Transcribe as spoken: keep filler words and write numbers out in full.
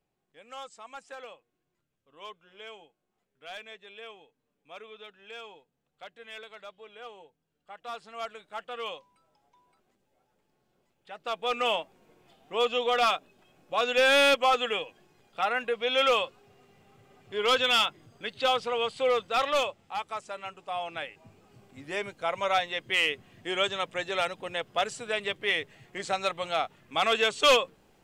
ఎన్నో సమస్యలు, రోడ్లు లేవు, డ్రైనేజీలు లేవు, మరుగుదొడ్లు లేవు, కట్టిన ఇళ్ళకి డబ్బులు లేవు, కట్టాల్సిన వాటికి కట్టరు, చెత్త పన్ను రోజు కూడా బాధుడే బాధుడు, కరెంటు బిల్లులు, ఈ రోజున నిత్యావసర వస్తువుల ధరలు ఆకాశాన్ని అంటుతా ఉన్నాయి. ఇదేమి కర్మరా అని చెప్పి ఈ రోజున ప్రజలు అనుకునే పరిస్థితి అని చెప్పి ఈ సందర్భంగా మనవి చేస్తూ